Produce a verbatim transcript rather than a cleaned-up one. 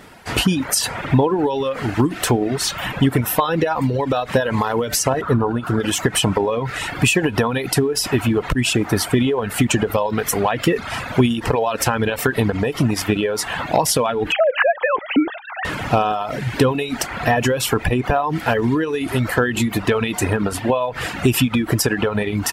Pete's Motorola Root Tools. You can find out more about that at my website in the link in the description below. Be sure to donate to us if you appreciate this video and future developments like it. We put a lot of time and effort into making these videos. Also, I will Uh, donate address for PayPal. I really encourage you to donate to him as well if you do consider donating to